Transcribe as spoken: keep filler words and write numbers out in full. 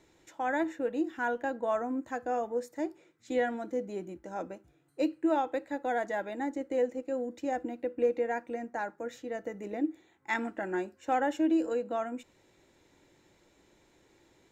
সরাসরি হালকা গরম থাকা অবস্থায় শিরার মধ্যে দিয়ে দিতে হবে। একটু অপেক্ষা করা যাবে না যে তেল থেকে উঠিয়ে আপনি একটা প্লেটে রাখলেন তারপর শিরাতে দিলেন, এমনটা নয়। সরাসরি ওই গরম